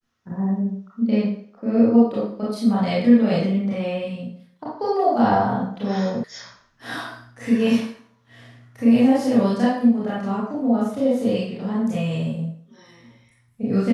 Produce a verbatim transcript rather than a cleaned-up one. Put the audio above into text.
아 근데 그것도 그렇지만 애들도 애들인데 학부모가 또 그게 그게 사실 원장님보다 더 학부모가 스트레스이기도 한데 요새